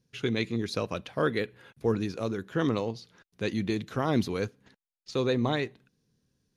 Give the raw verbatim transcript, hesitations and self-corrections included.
actually making yourself a target for these other criminals that you did crimes with. So they might